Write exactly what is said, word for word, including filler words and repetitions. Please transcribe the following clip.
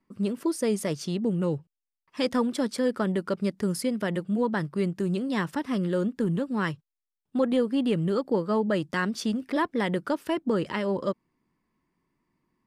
những phút giây giải trí bùng nổ. Hệ thống trò chơi còn được cập nhật thường xuyên và được mua bản quyền từ những nhà phát hành lớn từ nước ngoài. Một điều ghi điểm nữa của Go bảy tám chín Club là được cấp phép bởi i o